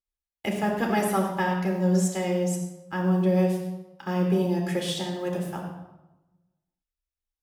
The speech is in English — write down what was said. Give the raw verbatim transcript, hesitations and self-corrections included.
If I put myself back in those days, I wonder if I, being a Christian, would have felt.